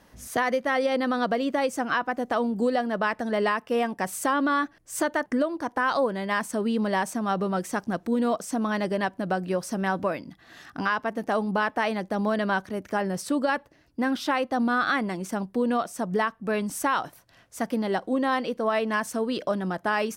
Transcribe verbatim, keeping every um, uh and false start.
Sa detalye ng mga balita, isang apat na taong gulang na batang lalaki ang kasama sa tatlong katao na nasawi mula sa mga bumagsak na puno sa mga naganap na bagyo sa Melbourne. Ang apat na taong bata ay nagtamo ng mga kritikal na sugat nang siya ay tamaan ng isang puno sa Blackburn South. Sa kinalaunan, ito ay nasawi o namatay